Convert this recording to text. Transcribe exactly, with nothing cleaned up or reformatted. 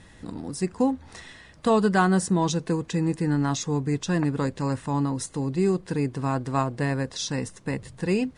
muziku. To od danas možete učiniti na naš uobičajeni broj telefona u studiju tri dva dva devet šest pet tri